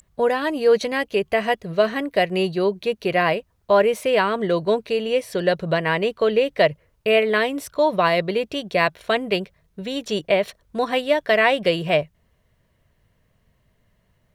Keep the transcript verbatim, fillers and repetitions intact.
उड़ान योजना के तहत वहन करने योग्य किराए और इसे आम लोगों के लिए सुलभ बनाने को लेकर एयरलाइंस को viability gap funding we ji F मुहैया कराई गई है।